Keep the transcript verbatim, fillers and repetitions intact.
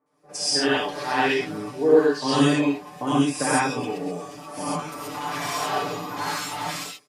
Now, I were un, unfathomable.